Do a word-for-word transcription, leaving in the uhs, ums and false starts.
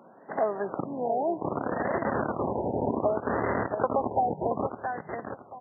Over here. Purple start, purple start, purple start.